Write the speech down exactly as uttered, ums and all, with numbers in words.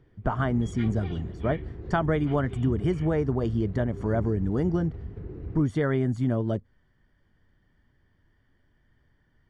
behind-the-scenes ugliness, right? Tom Brady wanted to do it his way, the way he had done it forever in New England. Bruce Arians, you know, like,